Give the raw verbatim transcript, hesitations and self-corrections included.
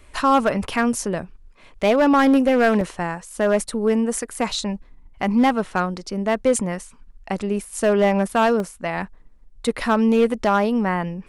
Carver and Councillor. They were minding their own affairs so as to win the succession, and never found it in their business, at least so long as I was there, to come near the dying man.